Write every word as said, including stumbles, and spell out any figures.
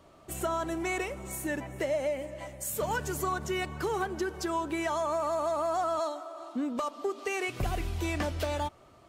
सान मेरे सिर ते सोच सोच अखों हंझू चो गया बापू तेरे करके मैं पैरा